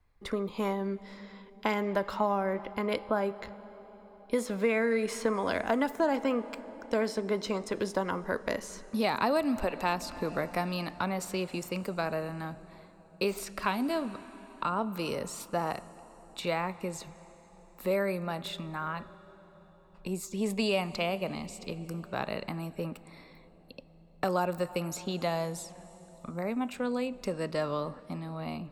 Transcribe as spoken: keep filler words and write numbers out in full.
between him and the card, and it like is very similar enough that I think there's a good chance it was done on purpose. Yeah, I wouldn't put it past Kubrick. I mean, honestly, if you think about it enough, it's kind of obvious that Jack is very much not, he's he's the antagonist, if you think about it. And I think a lot of the things he does very much relate to the devil in a way.